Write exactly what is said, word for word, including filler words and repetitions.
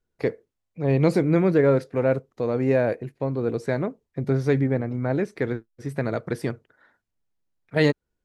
que eh, no sé, no hemos llegado a explorar todavía el fondo del océano, entonces ahí viven animales que resisten a la presión. Hay